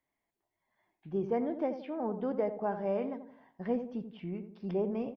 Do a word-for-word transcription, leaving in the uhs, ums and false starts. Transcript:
Des annotations au dos d'aquarelles restituent qu'il aimait